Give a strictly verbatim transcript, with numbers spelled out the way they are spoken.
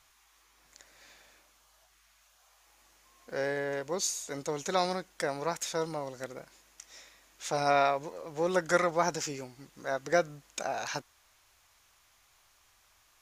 آه، بص انت قلت لي عمرك ما رحت شرم او الغردقه، فبقول لك جرب واحده فيهم بجد.